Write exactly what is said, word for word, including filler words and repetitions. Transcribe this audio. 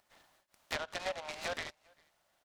per ottenere migliori